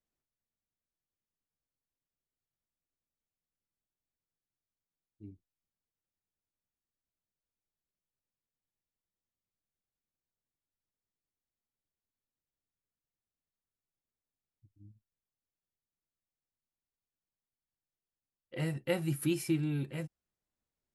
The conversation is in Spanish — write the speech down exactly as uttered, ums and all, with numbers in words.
Mm. Es, es difícil,